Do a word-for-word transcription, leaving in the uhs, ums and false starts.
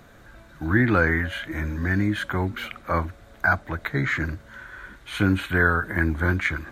relays in many scopes of application since their invention.